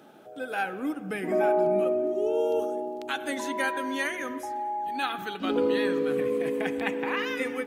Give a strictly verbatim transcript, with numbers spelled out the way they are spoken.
Look like rutabagas out this mother. Ooh, I think she got them yams. You know how I feel about them yams, man.